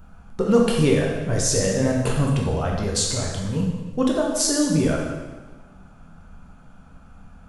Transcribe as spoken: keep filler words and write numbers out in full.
But look here, I said, an uncomfortable idea striking me. What about Sylvia?